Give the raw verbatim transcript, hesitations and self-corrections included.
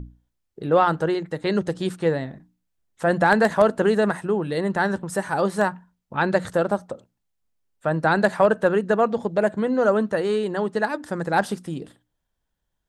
اللي هو عن طريق انت كانه تكييف كده يعني. فانت عندك حوار التبريد ده محلول، لان انت عندك مساحه اوسع وعندك اختيارات اكتر. فانت عندك حوار التبريد ده برضو خد بالك منه، لو انت ايه ناوي تلعب فما تلعبش كتير.